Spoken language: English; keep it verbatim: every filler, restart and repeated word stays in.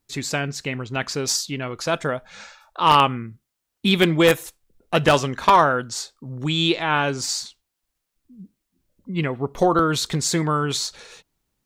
Two Cents, Gamers Nexus, you know, et cetera. Um, even with a dozen cards, we as, you know, reporters, consumers,